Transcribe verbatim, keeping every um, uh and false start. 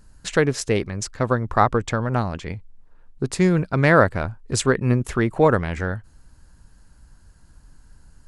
illustrative statements covering proper terminology. The tune America is written in three-quarter measure.